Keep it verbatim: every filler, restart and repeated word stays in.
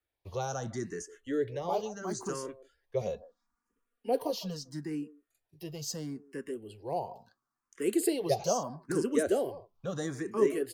I'm glad I did this. You're acknowledging my, that it was question, dumb. Go ahead. My question is, did they did they say that it was wrong? They can say it was yes. dumb because no, it was yes. dumb. No, they they, okay.